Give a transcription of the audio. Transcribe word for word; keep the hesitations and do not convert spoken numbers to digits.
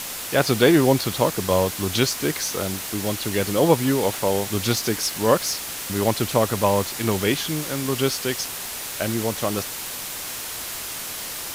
Yeah, today we want to talk about logistics, and we want to get an overview of how logistics works. We want to talk about innovation in logistics, and we want to understand